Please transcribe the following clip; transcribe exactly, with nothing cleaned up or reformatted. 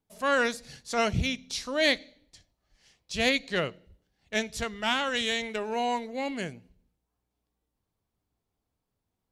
first, so he tricked Jacob into marrying the wrong woman.